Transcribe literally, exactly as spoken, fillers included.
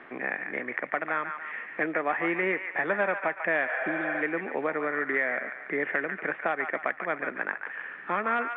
நியமிக்கப்படலாம் என்ற வகையிலே பலதரப்பட்ட பீலிங்கிலும் ஒவ்வொருவருடைய பெயர்களும் பிரஸ்தாபிக்கப்பட்டு வந்திருந்தன. ஆனால்